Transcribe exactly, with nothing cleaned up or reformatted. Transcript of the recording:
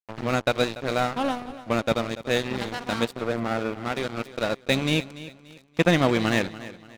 Bona tarda, Gisela. Hola. Bona tarda, Maricel. També saludem al Mario, el nostre tècnic. Què tenim avui, Manel?